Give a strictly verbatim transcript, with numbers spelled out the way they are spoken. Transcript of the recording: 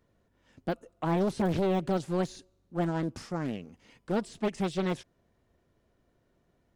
But I also hear God's voice when I'm praying. God speaks, as you know,